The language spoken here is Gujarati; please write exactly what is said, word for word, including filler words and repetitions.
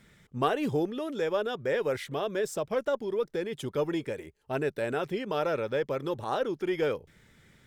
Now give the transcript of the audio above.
મારી હોમ લોન લેવાના બે વર્ષમાં મેં સફળતાપૂર્વક તેની ચૂકવણી કરી અને તેનાથી મારા હૃદય પરનો ભાર ઉતરી ગયો.